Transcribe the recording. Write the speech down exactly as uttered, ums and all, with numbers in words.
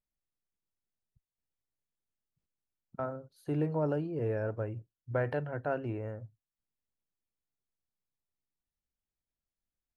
हाँ, सीलिंग वाला ही है यार भाई। बैटन हटा लिए हैं।